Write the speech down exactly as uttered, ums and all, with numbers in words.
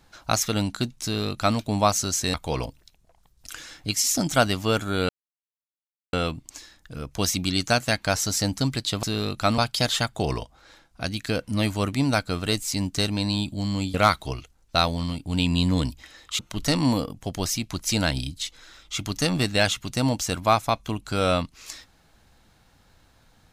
astfel încât ca nu cumva să se acolo. Există într-adevăr posibilitatea ca să se întâmple ceva ca nu chiar și acolo. Adică noi vorbim, dacă vreți, în termenii unui miracol, da, unui, unei minuni. Și putem poposi puțin aici și putem vedea și putem observa faptul că